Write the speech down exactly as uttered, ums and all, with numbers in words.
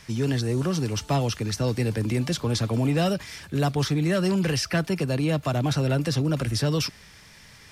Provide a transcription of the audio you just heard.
millones de euros de los pagos que el Estado tiene pendientes con esa comunidad, la posibilidad de un rescate que daría para más adelante, según ha precisado su